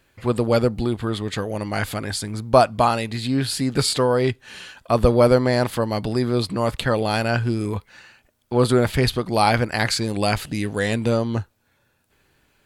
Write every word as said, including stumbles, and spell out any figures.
with the weather bloopers, which are one of my funniest things. But Bonnie, did you see the story of the weatherman from, I believe it was North Carolina, who was doing a Facebook Live and accidentally left the random